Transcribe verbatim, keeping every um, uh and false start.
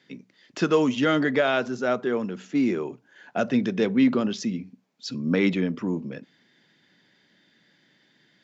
to those younger guys that's out there on the field, I think that, that we're going to see some major improvement.